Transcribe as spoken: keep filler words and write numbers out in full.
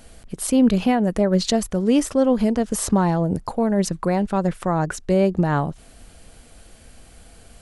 It seemed to him that there was just the least little hint of a smile in the corners of Grandfather Frog's big mouth.